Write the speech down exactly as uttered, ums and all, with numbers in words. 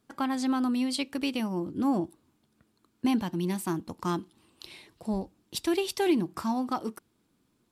宝島のミュージックビデオのメンバーの皆さんとか、こう一人一人の顔が浮